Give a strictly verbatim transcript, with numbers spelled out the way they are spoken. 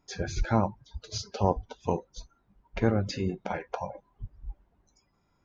Just count to stop the vote, guaranteed by point.